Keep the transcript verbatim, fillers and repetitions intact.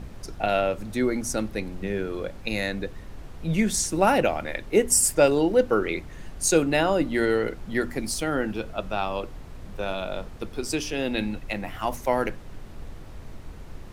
of doing something new and you slide on it. It's slippery. So now you're you're concerned about the the position and and how far to